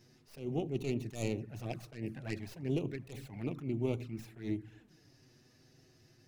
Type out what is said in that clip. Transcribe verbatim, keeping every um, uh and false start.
So what we're doing today, as I'll explain a bit later, is something a little bit different. We're not going to be working through